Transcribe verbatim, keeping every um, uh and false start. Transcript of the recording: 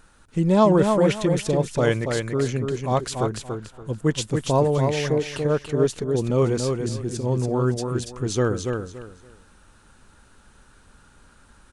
He now he refreshed now himself by an excursion, excursion to Oxford, Oxford of which the following, the following short characteristical notice, notice in his own words is preserved. preserved.